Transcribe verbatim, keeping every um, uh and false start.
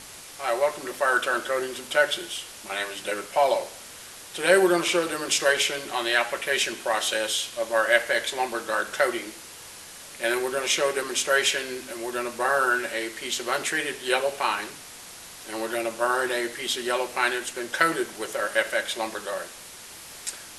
Hi, welcome to Fireturn Coatings of Texas. My name is David Paulo. Today we're going to show a demonstration on the application process of our F X Lumber Guard coating. And then we're going to show a demonstration, and we're going to burn a piece of untreated yellow pine, and we're going to burn a piece of yellow pine that's been coated with our F X Lumber Guard.